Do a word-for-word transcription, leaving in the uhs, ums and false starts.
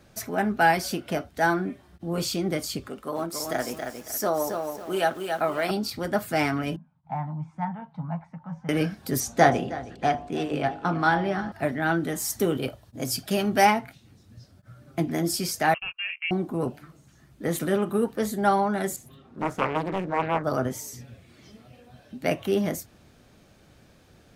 Went by, she kept on wishing that she could go and study. So, so we, are, we are arranged with the family, and we sent her to Mexico City to study at the uh, Amalia Hernandez studio. And she came back, and then she started her own group. This little group is known as Los Alegres Bailadores. Becky has